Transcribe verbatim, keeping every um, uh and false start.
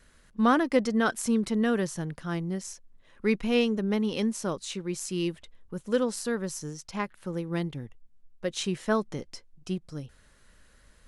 Monica did not seem to notice unkindness, repaying the many insults she received with little services tactfully rendered, but she felt it deeply.